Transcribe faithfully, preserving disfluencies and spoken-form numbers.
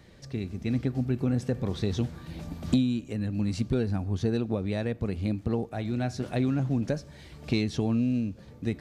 Que, que tienen que cumplir con este proceso, y en el municipio de San José del Guaviare, por ejemplo, hay unas, hay unas juntas que son de